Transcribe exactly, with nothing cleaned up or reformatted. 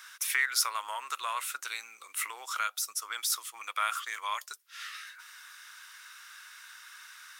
viele Salamanderlarven drin und Flohkrebs und so, wie man es so von einem Bächli erwartet.